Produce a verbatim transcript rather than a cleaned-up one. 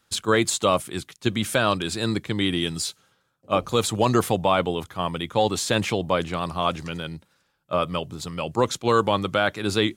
This great stuff is to be found is in the comedians. Uh, Cliff's wonderful Bible of comedy called Essential by John Hodgman, and uh, Mel, there's a Mel Brooks blurb on the back. It is a